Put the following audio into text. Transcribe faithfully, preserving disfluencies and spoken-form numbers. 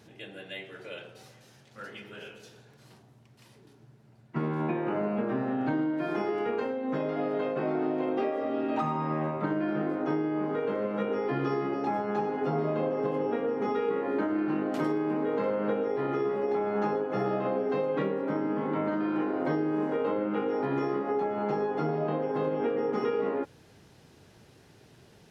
in the neighborhood where he lived.